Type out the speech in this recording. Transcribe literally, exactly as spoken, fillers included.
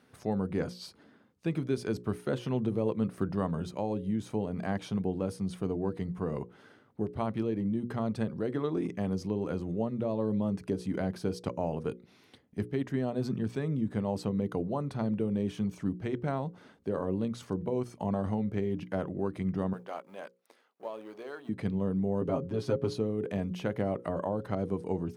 Former guests. Think of this as professional development for drummers, all useful and actionable lessons for the working pro. We're populating new content regularly, and as little as one dollar a month gets you access to all of it. If Patreon isn't your thing, you can also make a one-time donation through PayPal. There are links for both on our homepage at working drummer dot net. While you're there, you can learn more about this episode and check out our archive of over